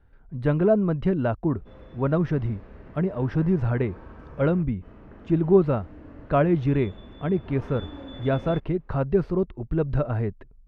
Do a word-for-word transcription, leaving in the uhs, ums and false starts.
जंगलांमध्ये लाकूड, वनौषधी आणि औषधी झाडे, अळंबी, चिलगोजा, काळे जिरे आणि केसर यासारखे खाद्यस्रोत उपलब्ध आहेत.